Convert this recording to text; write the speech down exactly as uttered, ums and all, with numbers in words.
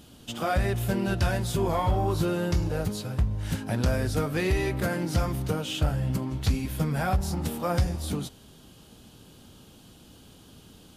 Streit findet ein Zuhause in der Zeit. Ein leiser Weg, ein sanfter Schein, um tief im Herzen frei zu sein.